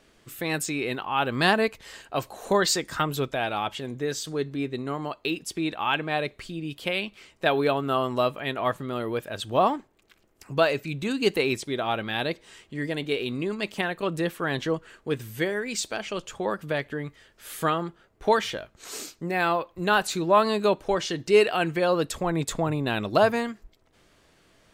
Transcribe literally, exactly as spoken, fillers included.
fancy and automatic. Of course it comes with that option. This would be the normal eight speed automatic P D K that we all know and love and are familiar with as well. But if you do get the eight speed automatic, you're going to get a new mechanical differential with very special torque vectoring from Porsche. Now, not too long ago, Porsche did unveil the twenty twenty nine eleven.